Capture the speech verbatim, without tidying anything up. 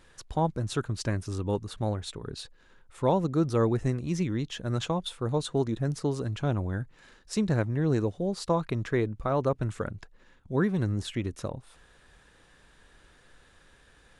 Its pomp and circumstances about the smaller stores. For all the goods are within easy reach, and the shops for household utensils and chinaware seem to have nearly the whole stock in trade piled up in front, or even in the street itself.